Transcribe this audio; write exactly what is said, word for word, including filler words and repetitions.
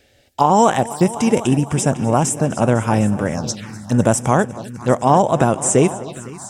All at fifty to eighty percent less than other high-end brands. And the best part? They're all about safe,